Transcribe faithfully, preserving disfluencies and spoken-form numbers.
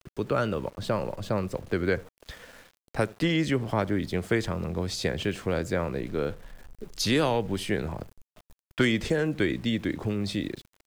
不断的往上往上走，对不对？他第一句话就已经非常能够显示出来这样的一个桀骜不驯哈，怼天怼地怼空气，